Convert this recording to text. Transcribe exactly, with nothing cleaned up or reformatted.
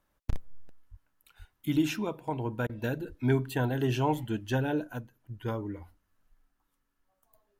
Il échoue à prendre Bagdad mais obtient l'allégeance de Jalal ad-Dawla.